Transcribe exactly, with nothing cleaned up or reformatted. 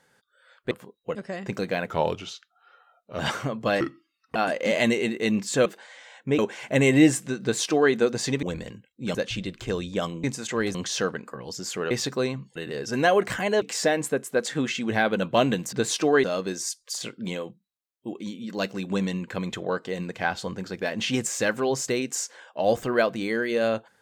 What, okay. Think like gynecologist. Uh, but uh, and it and so. And it is the, the story, the, the significant women you know, that she did kill young. It's the story of young servant girls is sort of basically what it is. And that would kind of make sense. That's that's who she would have in abundance. The story of is, you know, likely women coming to work in the castle and things like that. And she had several estates all throughout the area.